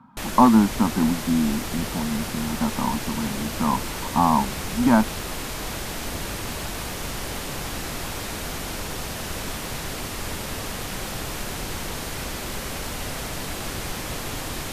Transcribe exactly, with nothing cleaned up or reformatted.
other stuff that we do in twenty eighteen, that's always the way. So, um, yes.